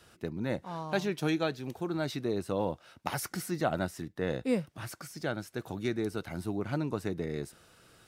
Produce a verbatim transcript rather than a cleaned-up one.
때문에 아. 사실 저희가 지금 코로나 시대에서 마스크 쓰지 않았을 때 예. 마스크 쓰지 않았을 때 거기에 대해서 단속을 하는 것에 대해서